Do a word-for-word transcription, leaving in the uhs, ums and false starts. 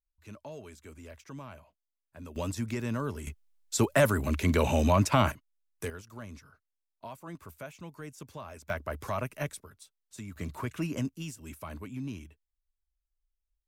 can always go the extra mile, and the ones who get in early so everyone can go home on time. There's Grainger, offering professional-grade supplies backed by product experts so you can quickly and easily find what you need.